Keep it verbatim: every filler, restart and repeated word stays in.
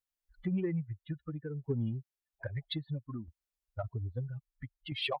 fitting లేని విద్యుత్ పరికరం కొని కనెక్ట్ చేసినప్పుడు నాకు నిజంగా పిచ్చి షాక్